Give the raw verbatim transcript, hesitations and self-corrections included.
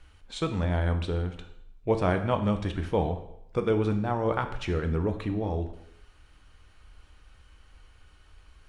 Suddenly I observed, what I had not noticed before, that there was a narrow aperture in the rocky wall.